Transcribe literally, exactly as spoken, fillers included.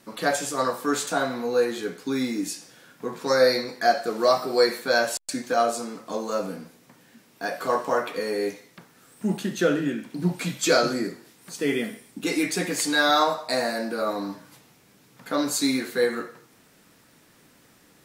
Catch us on our first time in Malaysia, please. We're playing at the Rockaway Fest twenty eleven at Car Park A, Bukit Jalil. Bukit Jalil Stadium. Get your tickets now and um, come and see your favorite